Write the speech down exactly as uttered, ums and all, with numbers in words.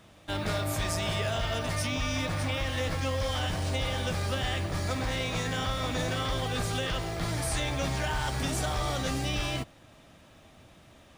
I'm a physiology, I can't let go, I can't look back. I'm hanging on and all that's left, a single drop is all I need.